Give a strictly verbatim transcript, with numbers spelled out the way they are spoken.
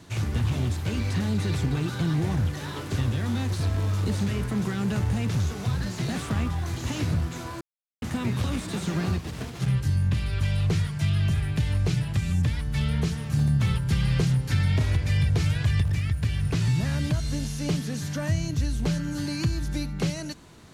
that holds eight times its weight in water. And their mix is made from ground-up paper. That's right, paper. Come close to ceramic. Now nothing seems as strange as when the leaves begin to